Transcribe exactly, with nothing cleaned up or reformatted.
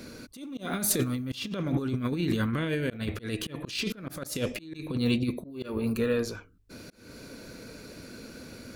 Timu ya Arsenal imeshinda magoli mawili ambayo yanaipelekea kushika nafasi ya pili kwenye ligi kuu ya Uingereza.